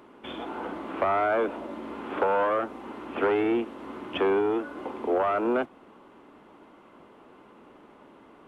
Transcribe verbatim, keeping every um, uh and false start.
Five, four, three, two, one.